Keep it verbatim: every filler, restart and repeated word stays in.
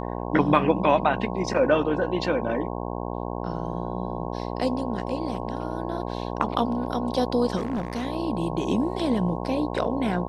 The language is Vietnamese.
Đồng bằng cũng có, bà thích đi chơi ở đâu tôi dẫn đi chơi ở đấy. Ờ. Ê, nhưng mà ý là nó nó ông ông ông cho tôi thử một cái địa điểm hay là một cái chỗ nào